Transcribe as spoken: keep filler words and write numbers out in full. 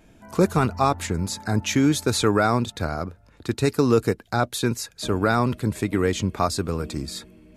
Click on Options and choose the Surround tab to take a look at Absynth's surround configuration possibilities.